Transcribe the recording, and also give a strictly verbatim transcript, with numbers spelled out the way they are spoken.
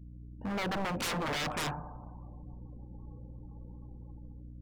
ทางเราดำเนินการอยู่แล้วค่ะ